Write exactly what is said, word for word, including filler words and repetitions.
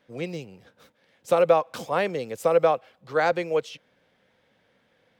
winning. It's not about climbing. It's not about grabbing what's